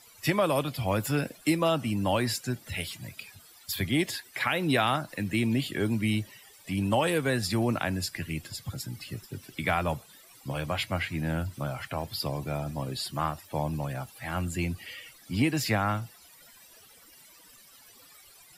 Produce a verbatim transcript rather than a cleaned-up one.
Thema lautet heute immer die neueste Technik. Es vergeht kein Jahr, in dem nicht irgendwie die neue Version eines Gerätes präsentiert wird. Egal ob neue Waschmaschine, neuer Staubsauger, neues Smartphone, neuer Fernsehen. Jedes Jahr